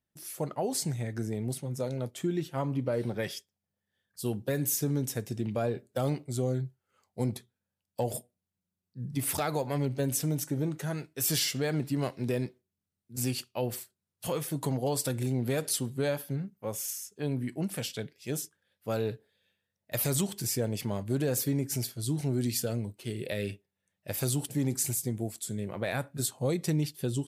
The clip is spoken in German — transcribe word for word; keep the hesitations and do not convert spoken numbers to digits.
von außen her gesehen muss man sagen, natürlich haben die beiden recht. So, Ben Simmons hätte den Ball danken sollen und auch die Frage, ob man mit Ben Simmons gewinnen kann, es ist schwer mit jemandem, der sich auf Teufel komm raus dagegen wehrt zu werfen, was irgendwie unverständlich ist, weil er versucht es ja nicht mal. Würde er es wenigstens versuchen, würde ich sagen, okay, ey, er versucht wenigstens den Wurf zu nehmen. Aber er hat bis heute nicht versucht,